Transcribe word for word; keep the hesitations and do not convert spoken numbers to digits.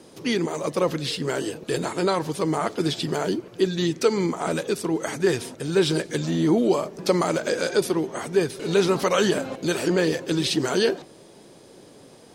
مع الأطراف الاجتماعية، لأن احنا نعرف ثم عقد اجتماعي اللي تم على إثر أحداث اللجنة اللي هو تم على إثر أحداث اللجنة الفرعية للحماية الاجتماعية.